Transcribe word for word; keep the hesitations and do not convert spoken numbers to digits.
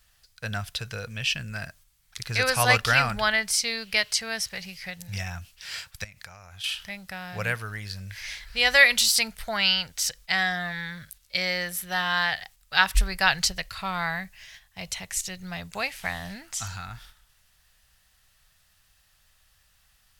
enough to the mission that because it it's hollowed like ground. It was like he wanted to get to us, but he couldn't. Yeah. Thank gosh. Thank God. Whatever reason. The other interesting point um, is that after we got into the car, I texted my boyfriend. Uh-huh.